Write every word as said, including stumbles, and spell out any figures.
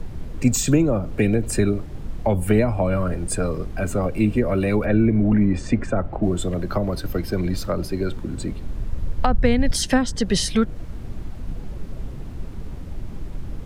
de tvinger Bennett til at være højreorienteret, altså ikke at lave alle mulige zigzag-kurser, når det kommer til for eksempel Israels sikkerhedspolitik. Og Bennetts første beslutning